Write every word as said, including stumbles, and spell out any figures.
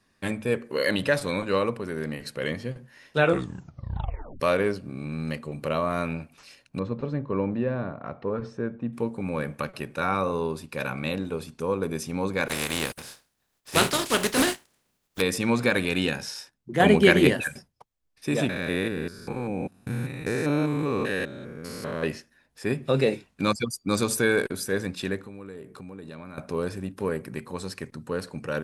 Gente, en mi caso, ¿no? Yo hablo pues desde mi experiencia. Claro. Eh, Padres me compraban, nosotros en Colombia a todo este tipo como de empaquetados y caramelos y todo les decimos garguerías, ¿sí? ¿Cuánto? Repíteme. Le decimos garguerías, como Garguerías. garguerías. Sí, sí. Ya. eh, es como- eh, país, ¿sí? Ok. No sé, no sé usted, ustedes en Chile cómo le, cómo le llaman a todo ese tipo de, de cosas que tú puedes comprar